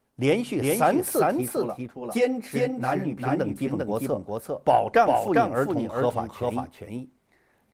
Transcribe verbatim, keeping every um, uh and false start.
连续三次三次提出了坚持男女平等基本国策，保障妇女儿童合法权益。